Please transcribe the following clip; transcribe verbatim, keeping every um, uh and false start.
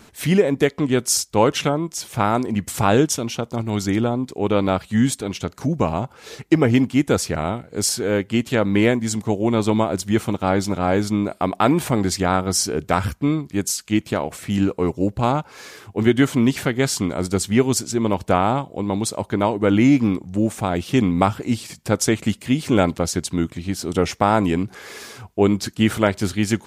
Viele entdecken jetzt Deutschland, fahren in die Pfalz anstatt nach Neuseeland oder nach Jüst anstatt Kuba. Immerhin geht das ja. Es äh, geht ja mehr in diesem Corona-Sommer, als wir von Reisen, Reisen am Anfang des Jahres äh, dachten. Jetzt geht ja auch viel Europa. Und wir dürfen nicht vergessen, also das Virus ist immer noch da und man muss auch genau überlegen, wo fahre ich hin? Mache ich tatsächlich Griechenland, was jetzt möglich ist, oder Spanien? Und gehe vielleicht das Risiko